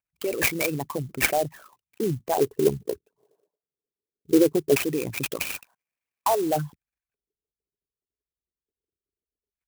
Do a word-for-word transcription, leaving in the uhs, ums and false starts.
och sina egna kompisar inte allt för långt bort. Det var kopplat till det förstås. Alla